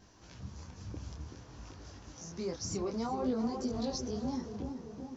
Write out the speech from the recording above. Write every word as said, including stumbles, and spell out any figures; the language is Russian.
сбер сегодня у алены день рождения